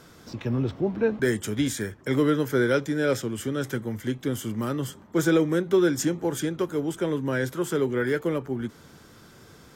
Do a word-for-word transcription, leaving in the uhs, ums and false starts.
y que no les cumplen. De hecho, dice, el gobierno federal tiene la solución a este conflicto en sus manos, pues el aumento del cien por ciento que buscan los maestros se lograría con la publicación